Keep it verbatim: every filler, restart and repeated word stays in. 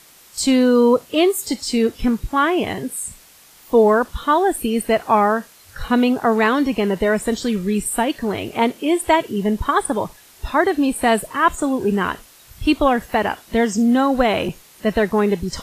to institute compliance for policies that are coming around again, that they're essentially recycling. And is that even possible? Part of me says absolutely not. People are fed up. There's no way that they're going to be